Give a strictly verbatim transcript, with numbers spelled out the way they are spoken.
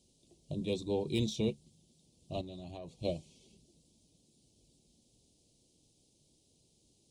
and just go insert, and then I have here.